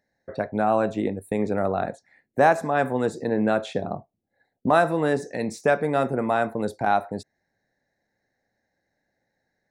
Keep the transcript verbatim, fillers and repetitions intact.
technology and the things in our lives. That's mindfulness in a nutshell. Mindfulness and stepping onto the mindfulness path can